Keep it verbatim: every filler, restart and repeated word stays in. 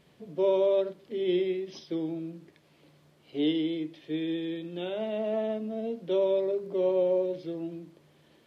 Vart iszunk hétfő, nem dolgozunk,